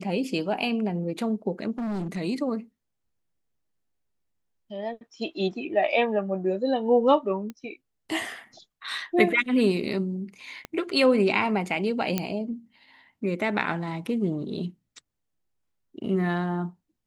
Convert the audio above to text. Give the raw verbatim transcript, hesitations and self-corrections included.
thấy chỉ có em là người trong cuộc em không nhìn thấy thôi. Thế là chị ý chị là em là một đứa rất là ngu ngốc đúng không chị? Thực ra thì ừm, lúc yêu thì ai mà chả như vậy hả em? Người ta bảo là cái gì nhỉ? Ờ,